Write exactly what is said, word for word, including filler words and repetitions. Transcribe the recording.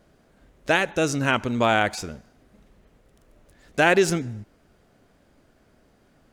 That doesn't happen by accident. That isn't